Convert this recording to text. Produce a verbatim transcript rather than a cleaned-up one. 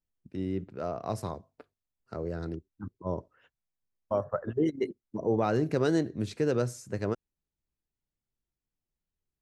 بيبقى اصعب، او يعني اه ف- ف- ليه؟ وبعدين كمان مش كده بس، ده كمان